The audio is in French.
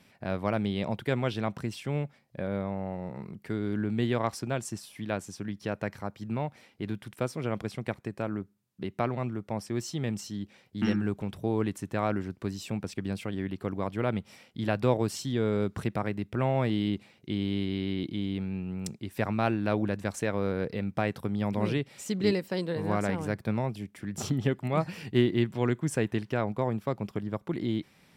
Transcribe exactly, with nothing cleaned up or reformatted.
Euh, voilà, mais en tout cas, moi, j'ai l'impression euh, que le meilleur Arsenal, c'est celui-là, c'est celui qui attaque rapidement. Et de toute façon, j'ai l'impression qu'Arteta le est pas loin de le penser aussi, même s'il si mmh. aime le contrôle, et cetera, le jeu de position, parce que bien sûr, il y a eu l'école Guardiola, mais il adore aussi euh, préparer des plans et, et, et, et faire mal là où l'adversaire euh, aime pas être mis en danger. Oui, cibler et, les failles de l'adversaire. Voilà, exactement, ouais. tu, tu le dis mieux que moi. et, et pour le coup, ça a été le cas encore une fois contre Liverpool. Et